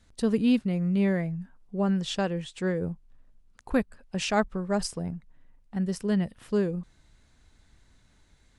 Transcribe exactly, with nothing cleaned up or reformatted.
till the evening nearing, one the shutters drew. Quick a sharper rustling, and this linnet flew.